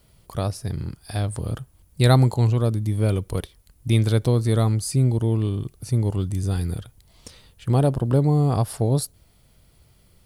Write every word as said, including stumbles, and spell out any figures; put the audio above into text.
lucrasem ever, eram înconjurat de developeri. Dintre toți eram singurul, singurul designer. Și marea problemă a fost